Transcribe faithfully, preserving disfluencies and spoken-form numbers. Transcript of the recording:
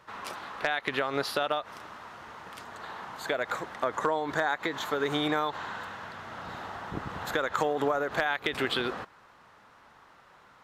package on this setup. It's got a, a chrome package for the Hino. It's got a cold weather package, which is